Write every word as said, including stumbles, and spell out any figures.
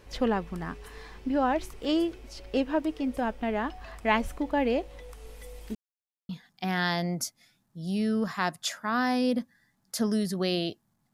ছোলা ভুনা। ভিউয়ার্স, এই এভাবে কিন্তু আপনারা রাইস কুকারে and you have tried to lose weight